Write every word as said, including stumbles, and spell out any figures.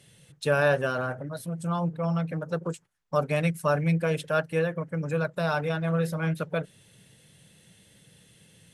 जाया जा रहा है। तो मैं सोच रहा हूँ क्यों ना कि मतलब कुछ ऑर्गेनिक फार्मिंग का स्टार्ट किया जाए, क्योंकि मुझे लगता है आगे आने वाले समय में सबका